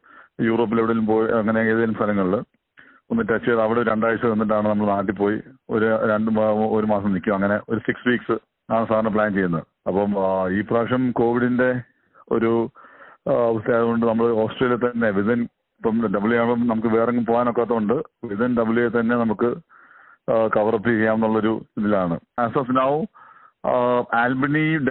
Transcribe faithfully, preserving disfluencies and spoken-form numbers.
യൂറോപ്പിൽ എവിടെയും പോയി അങ്ങനെ ഏതെങ്കിലും സ്ഥലങ്ങളിൽ ഒന്ന് ടച്ച് ചെയ്ത് അവിടെ രണ്ടാഴ്ച നിന്നിട്ടാണ് നമ്മൾ നാട്ടിൽ പോയി ഒരു രണ്ട് ഒരു മാസം നിൽക്കും. അങ്ങനെ ഒരു സിക്സ് വീക്സ് ആണ് സാറിന് പ്ലാൻ ചെയ്യുന്നത്. അപ്പം ഈ പ്രാവശ്യം കോവിഡിന്റെ ഒരു അവസ്ഥയായതുകൊണ്ട് നമ്മൾ ഓസ്ട്രേലിയ തന്നെ വിതിൻ ഇപ്പം ഡബ്ല്യു ആകുമ്പം നമുക്ക് വേറെങ്ങും പോകാനൊക്കാത്തതുകൊണ്ട് വിതിൻ ഡബ്ല്യു തന്നെ നമുക്ക് കവറപ്പ് ചെയ്യാമെന്നുള്ളൊരു ഇതിലാണ്. As of now Albany